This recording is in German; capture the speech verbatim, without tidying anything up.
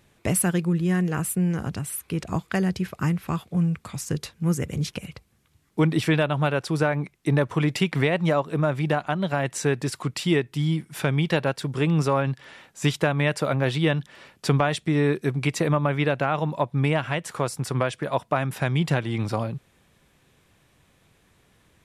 besser regulieren lassen. Das geht auch relativ einfach und kostet nur sehr wenig Geld. Und ich will da nochmal dazu sagen, in der Politik werden ja auch immer wieder Anreize diskutiert, die Vermieter dazu bringen sollen, sich da mehr zu engagieren. Zum Beispiel geht es ja immer mal wieder darum, ob mehr Heizkosten zum Beispiel auch beim Vermieter liegen sollen.